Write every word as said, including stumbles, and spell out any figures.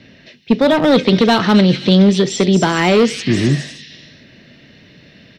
people don't really think about how many things the city buys. Mm-hmm.